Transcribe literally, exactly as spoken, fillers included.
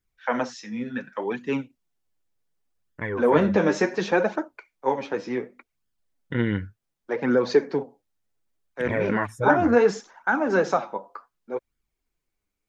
خمس سنين من اول تاني. ايوه لو انت فعلا. ما سبتش هدفك هو مش هيسيبك، امم لكن لو سبته هيرميك. مع عامل السلامة. زي عامل زي صاحبك، لو